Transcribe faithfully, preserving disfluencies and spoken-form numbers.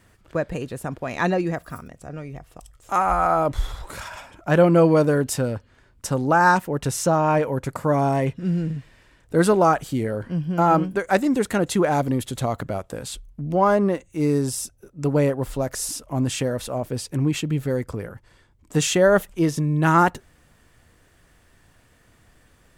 webpage at some point? I know you have comments. I know you have thoughts. Uh, I don't know whether to to laugh or to sigh or to cry. Mm-hmm. There's a lot here. Mm-hmm. Um, there, I think there's kind of two avenues to talk about this. One is the way it reflects on the sheriff's office, and we should be very clear. The sheriff is not